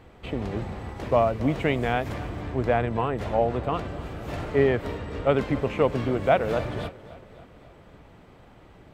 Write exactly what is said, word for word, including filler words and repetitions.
But we train that with that in mind all the time. If other people show up and do it better, that's just